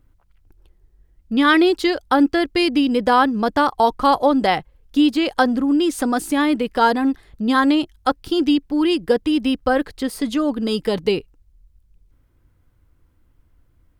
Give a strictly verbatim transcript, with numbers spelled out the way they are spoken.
ञ्याणें च, अंतर भेदी निदान मता औखा होंदा ऐ की जे अंदरूनी समस्याएं दे कारण ञ्याणे अक्खीं दी पूरी गति दी परख च सैह्‌योग नेईं करदे।